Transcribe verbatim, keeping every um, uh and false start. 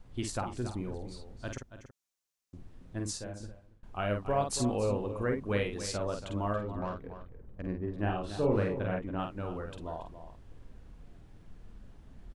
He stopped his mules, and said, "I have brought some oil a great way to sell at tomorrow's market, and it is now so late that I do not know where to lodge."